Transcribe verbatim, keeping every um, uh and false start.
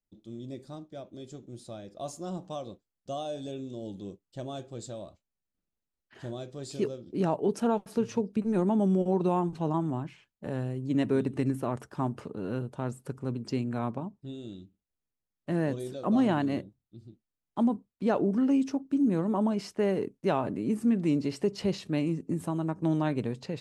Unuttum. Yine kamp yapmaya çok müsait. Aslında ha, pardon. Dağ evlerinin olduğu Kemalpaşa var. Ki Kemalpaşa'da ya o tarafları çok bilmiyorum ama Mordoğan falan var. Ee, yine böyle deniz artı kamp e, tarzı takılabileceğin galiba. hmm, orayı Evet da ama ben yani bilmiyorum. ama ya Urla'yı çok bilmiyorum ama işte yani İzmir deyince işte Çeşme in- insanların aklına onlar geliyor.